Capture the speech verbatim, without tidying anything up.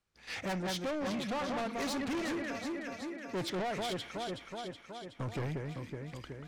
And the stone he's talking about isn't Peter. It's Christ. Okay, okay, okay.